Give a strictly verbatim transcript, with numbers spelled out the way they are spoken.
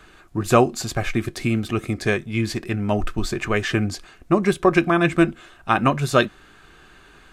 results, especially for teams looking to use it in multiple situations, not just project management, uh, not just like